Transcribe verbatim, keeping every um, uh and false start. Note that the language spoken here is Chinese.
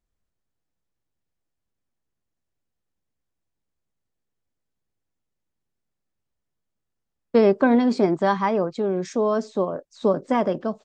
对个人的一个选择，还有就是说所所在的一个